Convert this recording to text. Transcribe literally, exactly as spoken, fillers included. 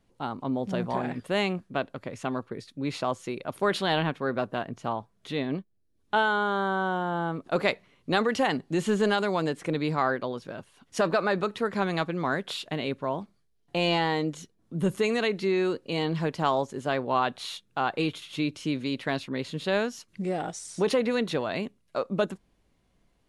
um, a multi-volume okay. thing. But okay, Summer Priest, we shall see. Unfortunately, I don't have to worry about that until June. Um, okay, number ten. This is another one that's going to be hard, Elizabeth. So I've got my book tour coming up in March and April. And the thing that I do in hotels is I watch uh, H G T V transformation shows. Yes. Which I do enjoy. But the